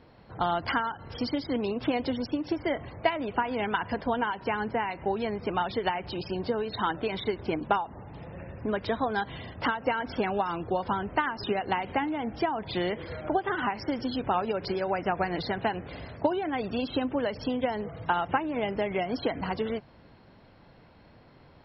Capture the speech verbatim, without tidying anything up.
呃，他其实是明天，就是星期四，代理发言人马克托纳将在国务院的简报室来举行最后一场电视简报。那么之后呢，他将前往国防大学来担任教职，不过他还是继续保有职业外交官的身份。国务院呢已经宣布了新任呃发言人的人选，他就是。